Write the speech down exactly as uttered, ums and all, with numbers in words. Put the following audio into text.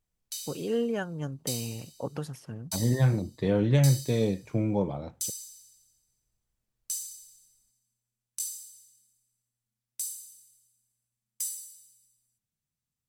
뭐 일, 이 학년 때 어떠셨어요? 아, 일, 이 학년 때요. 일, 이 학년 때 좋은 거 많았죠.